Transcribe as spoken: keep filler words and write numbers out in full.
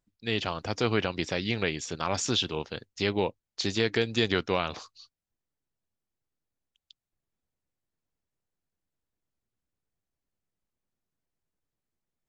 那场他最后一场比赛硬了一次，拿了四十多分，结果直接跟腱就断了。